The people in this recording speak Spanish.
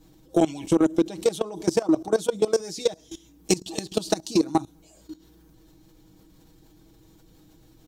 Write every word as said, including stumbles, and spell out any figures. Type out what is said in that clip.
con mucho respeto. Es que eso es lo que se habla. Por eso yo le decía, esto, esto está aquí, hermano.